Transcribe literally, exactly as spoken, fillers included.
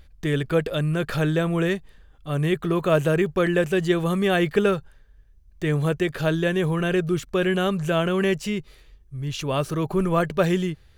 तेलकट अन्न खाल्ल्यामुळे अनेक लोक आजारी पडल्याचं जेव्हा मी ऐकलं, तेव्हा ते खाल्ल्याने होणारे दुष्परिणाम जाणवण्याची मी श्वास रोखून वाट पाहिली.